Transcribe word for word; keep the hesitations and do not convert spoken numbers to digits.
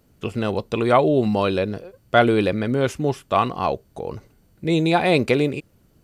neuvotteluja uumoillen pälyilemme myös mustaan aukkoon. Niin ja Enkelin